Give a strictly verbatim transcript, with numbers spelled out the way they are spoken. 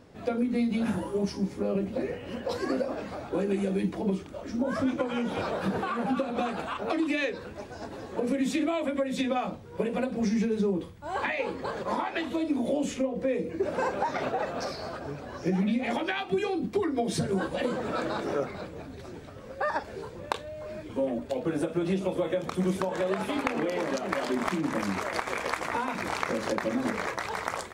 T'as mis des, des gros choux-fleurs et tout ça. Ouais, mais il y avait une promotion. Je m'en fous, pas mieux. Il y a tout un bac. Olivier, on fait du cinéma, on fait pas du cinéma. On n'est pas là pour juger les autres. Allez, ramène-toi une grosse lampée. Et je lui dis, eh, remets un bouillon de poule, mon salaud. Allez. Bon, on peut les applaudir, je pense qu'on va quand même tout doucement regarder le film. Oui, on va regarder le film quand même. Ah, ça serait pas mal.